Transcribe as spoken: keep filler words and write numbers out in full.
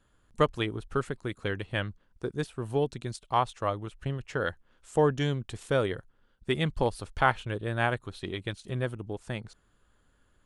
Abruptly it was perfectly clear to him that this revolt against Ostrog was premature, foredoomed to failure, the impulse of passionate inadequacy against inevitable things.